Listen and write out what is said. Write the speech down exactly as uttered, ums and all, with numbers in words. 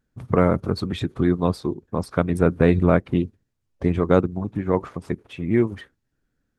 para para substituir o nosso, nosso camisa dez lá que tem jogado muitos jogos consecutivos.